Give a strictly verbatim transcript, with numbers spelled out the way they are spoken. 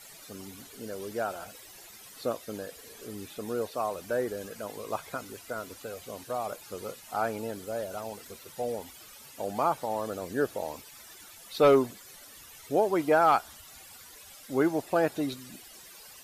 some, you know, we got a something that some real solid data, and it don't look like I'm just trying to sell some product, because I ain't into that. I want it to perform on my farm and on your farm. So what we got, we will plant these